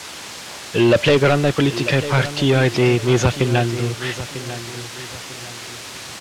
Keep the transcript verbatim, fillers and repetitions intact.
La plej grandaj politikaj partioj de Meza Finnlando.